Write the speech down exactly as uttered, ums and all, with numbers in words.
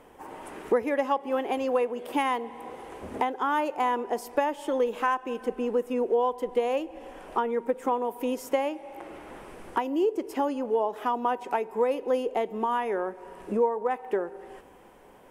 We're here to help you in any way we can, and I am especially happy to be with you all today on your patronal feast day. I need to tell you all how much I greatly admire your rector,